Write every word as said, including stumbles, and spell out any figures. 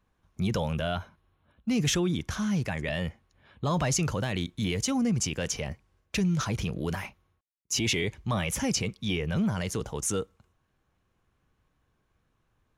你懂的，那个收益太感人，老百姓口袋里也就那么几个钱，真还挺无奈。其实买菜钱也能拿来做投资。